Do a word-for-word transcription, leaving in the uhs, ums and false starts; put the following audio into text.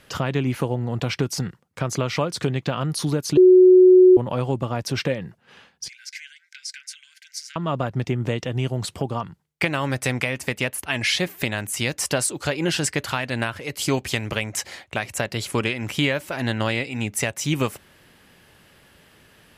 Getreidelieferungen unterstützen. Kanzler Scholz kündigte an, zusätzlich Euro bereitzustellen. Silas Quiring, das Ganze läuft in Zusammenarbeit mit dem Welternährungsprogramm. Genau, mit dem Geld wird jetzt ein Schiff finanziert, das ukrainisches Getreide nach Äthiopien bringt. Gleichzeitig wurde in Kiew eine neue Initiative